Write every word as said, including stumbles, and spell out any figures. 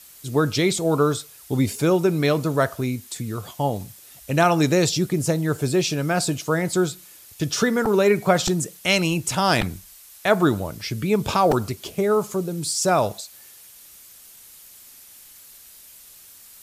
where Jase orders will be filled and mailed directly to your home. And not only this, you can send your physician a message for answers to treatment-related questions anytime. Everyone should be empowered to care for themselves.